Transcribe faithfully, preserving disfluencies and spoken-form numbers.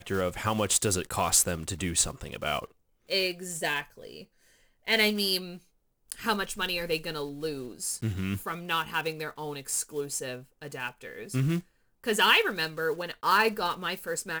of how much does it cost them to do something about. Exactly. And I mean, how much money are they going to lose mm-hmm. from not having their own exclusive adapters? Because mm-hmm. I remember when I got my first Mac